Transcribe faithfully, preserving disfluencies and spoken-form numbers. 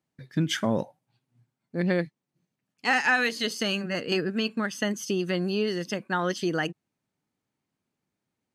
control. Mm-hmm. I, I was just saying that it would make more sense to even use a technology like